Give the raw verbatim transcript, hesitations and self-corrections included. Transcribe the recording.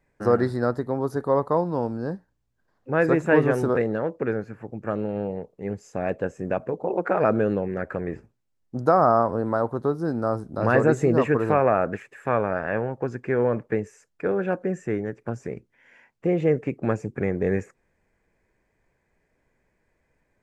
As Ah. original tem como você colocar o nome, né? Mas Só que isso aí quando já você não vai. tem não, por exemplo, se eu for comprar num, em um site assim, dá pra eu colocar lá meu nome na camisa. Dá, mas é o que eu tô dizendo, nas, nas Mas assim, original, deixa eu por te exemplo. falar, deixa eu te falar, é uma coisa que eu ando pens... que eu já pensei, né? Tipo assim, tem gente que começa a empreender nesse